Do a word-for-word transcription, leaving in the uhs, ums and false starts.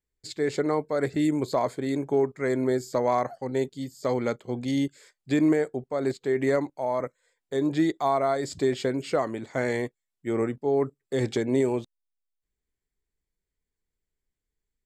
स्टेशनों पर ही मुसाफिरीन को ट्रेन में सवार होने की सहूलत होगी, जिनमें उपल स्टेडियम और N G are I station शामिल हैं। Bureau report, H N news.